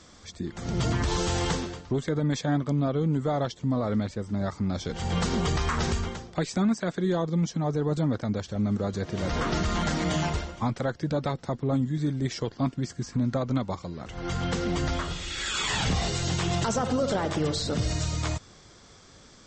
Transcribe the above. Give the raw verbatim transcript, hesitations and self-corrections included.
işləyib. Rusiyada meşə yanğınları nüvə araşdırmaları mərkəzinə yaxınlaşır. Pakistanın səfiri yardım üçün Azərbaycan vətəndaşlarına müraciət elədi. Antarktidada tapılan yüz illik Şotland viskisinin dadına baxırlar. Azadlıq Radiosu.